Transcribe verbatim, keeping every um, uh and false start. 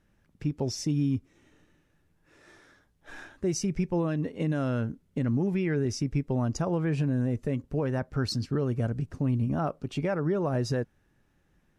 People see they see people in, in a in a movie, or they see people on television, and they think, boy, that person's really got to be cleaning up. But you got to realize that